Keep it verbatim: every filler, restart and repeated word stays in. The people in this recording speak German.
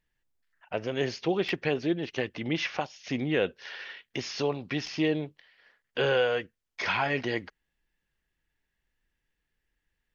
Also eine historische Persönlichkeit, die mich fasziniert, ist so ein bisschen äh, Karl der